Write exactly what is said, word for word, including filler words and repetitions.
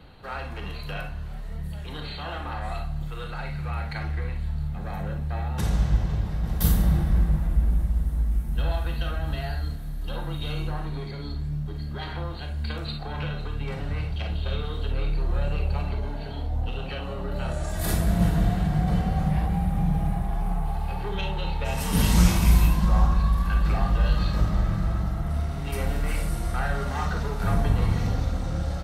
Prime Minister, in a solemn hour for the life of our country, of our empire. No officer or man, no brigade or division, which grapples at close quarters with the enemy, can fail to make a worthy contribution to the general result. A tremendous battle is raging in France and Flanders. The enemy, by a remarkable combination,